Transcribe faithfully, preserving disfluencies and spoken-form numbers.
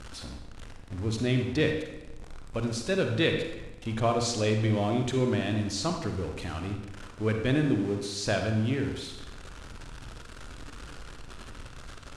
and was named Dick, but instead of Dick, he caught a slave belonging to a man in Sumterville County who had been in the woods seven years.